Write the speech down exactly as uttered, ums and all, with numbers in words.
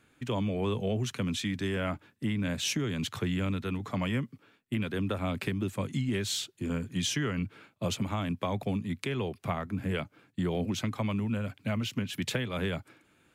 Et område, Aarhus kan man sige, det er en af Syriens krigerne, der nu kommer hjem. En af dem, der har kæmpet for I S øh, i Syrien, og som har en baggrund i Gellerupparken her i Aarhus. Han kommer nu nærmest, mens vi taler her.